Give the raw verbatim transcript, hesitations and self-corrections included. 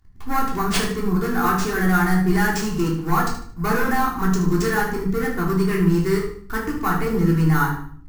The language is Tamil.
கெக்வாட் வம்சத்தின் முதல் ஆட்சியாளரான பிலாஜி கெக்வாட் பரோடா மற்றும் குஜராத்தின் பிற பகுதிகள் மீது கட்டுப்பாட்டை நிறுவினார்.